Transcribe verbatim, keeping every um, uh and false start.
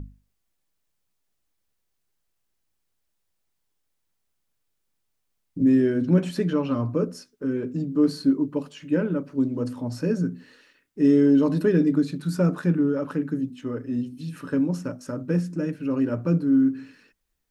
Mais euh, moi, tu sais que genre, j'ai un pote, euh, il bosse au Portugal, là, pour une boîte française. Et euh, genre, dis-toi, il a négocié tout ça après le, après le Covid, tu vois. Et il vit vraiment sa, sa best life. Genre, il a pas de.